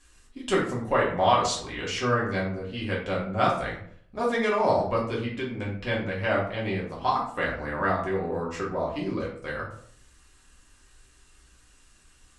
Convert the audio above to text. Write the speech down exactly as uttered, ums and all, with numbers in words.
He took them quite modestly, assuring them that he had done nothing, nothing at all, but that he didn't intend to have any of the Hawk family around the old orchard while he lived there.